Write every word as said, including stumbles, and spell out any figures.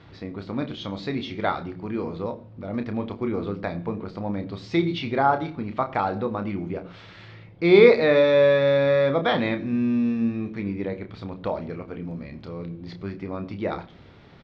se in questo momento ci sono sedici gradi, curioso, veramente molto curioso il tempo in questo momento, sedici gradi, quindi fa caldo ma diluvia. E eh, va bene, mm, quindi direi che possiamo toglierlo per il momento, il dispositivo antighiaccio.